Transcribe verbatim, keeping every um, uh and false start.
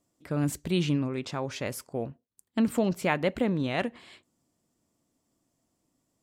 că în sprijinul lui Ceaușescu, în funcția de premier,